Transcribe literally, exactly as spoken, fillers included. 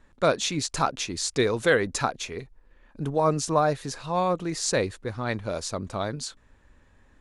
But she's touchy still, very touchy, and one's life is hardly safe behind her sometimes.